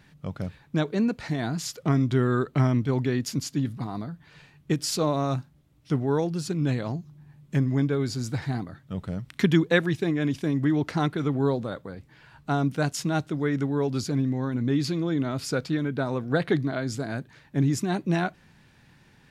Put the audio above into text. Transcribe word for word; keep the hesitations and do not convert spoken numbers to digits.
Okay. Now, in the past, under um, Bill Gates and Steve Ballmer, it saw the world as a nail and Windows as the hammer. Okay. Could do everything, anything. We will conquer the world that way. Um, that's not the way the world is anymore. And amazingly enough, Satya Nadella recognized that. And he's not now.